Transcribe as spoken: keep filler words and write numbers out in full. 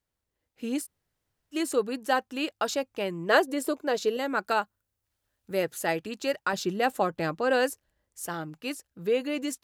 ही इतली सोबीत जातली अशें केन्नाच दिसूंक नाशिल्लें म्हाका. वॅबसायटीचेर आशिल्ल्या फोट्यांपरस सामकीच वेगळी दिसता!